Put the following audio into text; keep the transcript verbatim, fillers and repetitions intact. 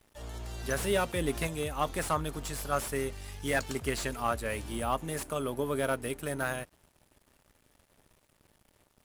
जैसे ही आप ये लिखेंगे आपके सामने कुछ इस तरह से ये एप्लीकेशन आ जाएगी। आपने इसका लोगो वगैरह देख लेना है।